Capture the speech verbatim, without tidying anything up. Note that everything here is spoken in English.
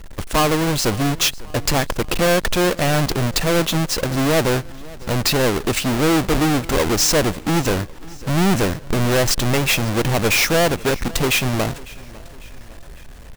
followers of each attack the character and intelligence of the other, until, if you really believed what was said of either, neither, in your estimation, would have a shred of reputation left.